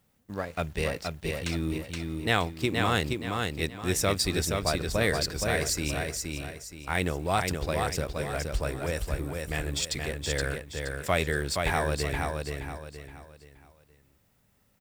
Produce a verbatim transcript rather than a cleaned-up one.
right a bit, right, a bit. You, you now keep in mind, keep in mind. It, this obviously doesn't apply to players because I see, I see, I know lots of players that I play with who managed to get their fighters, paladin, paladin.